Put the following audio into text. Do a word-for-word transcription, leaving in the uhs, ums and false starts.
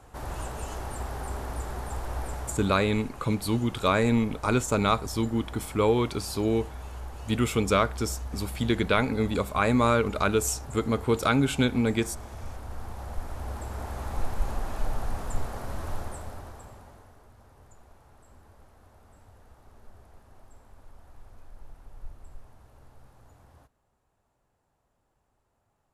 The Lion kommt so gut rein, alles danach ist so gut geflowt, ist so, wie du schon sagtest, so viele Gedanken irgendwie auf einmal und alles wird mal kurz angeschnitten, dann geht's.